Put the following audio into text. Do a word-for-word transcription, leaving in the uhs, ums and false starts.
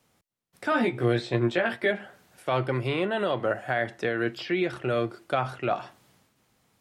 Caithfidh go bhfuil sin deachtar, fágam haon an obair thart ar a tríochlóg gach lá.